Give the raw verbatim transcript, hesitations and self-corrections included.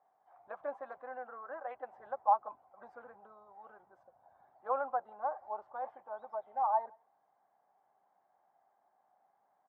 Left hand சைடில் திருநெல்வேலூர், right hand சைடில் பாக்கம் அப்படின்னு சொல்லி ரெண்டு ஊர் இருக்குது சார். எவ்வளோன்னு பார்த்தீங்கன்னா ஒரு ஸ்கொயர் ஃபீட் வந்து பார்த்தீங்கன்னா ஆயிரத்தி